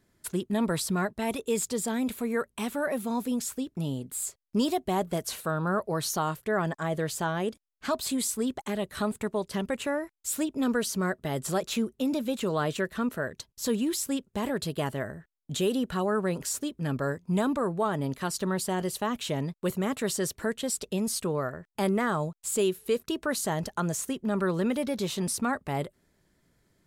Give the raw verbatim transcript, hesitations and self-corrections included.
Sleep Number Smart Bed is designed for your ever-evolving sleep needs. Need a bed that's firmer or softer on either side? Helps you sleep at a comfortable temperature? Sleep Number Smart Beds let you individualize your comfort, so you sleep better together. J D Power ranks Sleep Number number one in customer satisfaction with mattresses purchased in-store. And now, save fifty percent on the Sleep Number Limited Edition Smart Bed